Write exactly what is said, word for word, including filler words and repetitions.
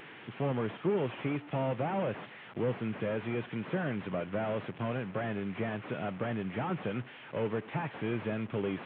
Former schools chief Paul Vallis. Wilson says he has concerns about Vallis opponent Brandon, Jansen, uh, Brandon Johnson over taxes and police